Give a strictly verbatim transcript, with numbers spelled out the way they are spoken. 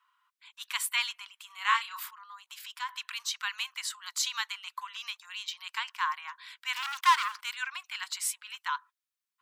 I castelli dell'itinerario furono edificati principalmente sulla cima delle colline di origine calcarea per limitare ulteriormente l'accessibilità.